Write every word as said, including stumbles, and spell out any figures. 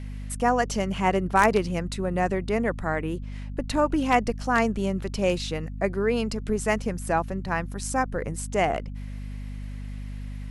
Skeleton had invited him to another dinner party, but Toby had declined the invitation, agreeing to present himself in time for supper instead.